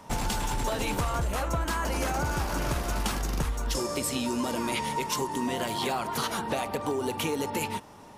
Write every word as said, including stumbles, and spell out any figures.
परिवार है बना लिया। छोटी सी उम्र में एक छोटू मेरा यार था, बैट बॉल खेलते